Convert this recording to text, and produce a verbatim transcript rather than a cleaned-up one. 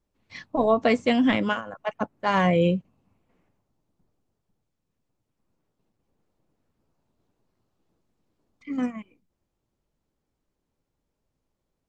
เพราะว่าไปเซี่ยงไฮ้มาแล้วประทับใจใช่